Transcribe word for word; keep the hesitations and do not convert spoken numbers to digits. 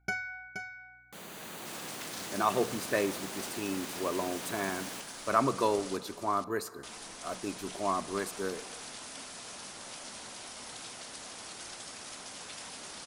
And I hope he stays with this team for a long time. But I'm going to go with Jaquan Brisker. I think Jaquan Brisker